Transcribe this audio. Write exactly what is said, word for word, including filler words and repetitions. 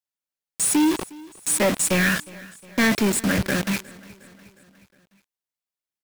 "See," said Sarah, "that is my brother."